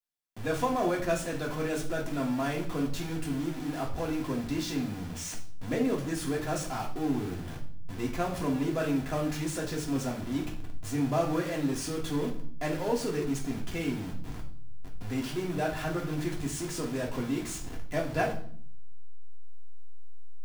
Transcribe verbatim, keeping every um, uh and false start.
The former workers at the Coreus Platinum mine continue to live in appalling conditions. Many of these workers are old. They come from neighboring countries such as Mozambique, Zimbabwe and Lesotho, and also the Eastern Cape. They claim that one hundred fifty-six of their colleagues have died